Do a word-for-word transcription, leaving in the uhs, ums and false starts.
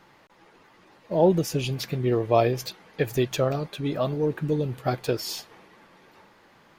All decisions can be revised if they turn out to be unworkable in practice.